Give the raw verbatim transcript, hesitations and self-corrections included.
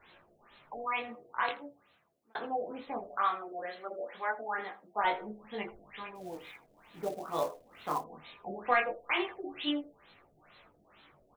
on, I just, well, we think um, there's a little bit to work on, but it's an extremely difficult song. And before I get anything to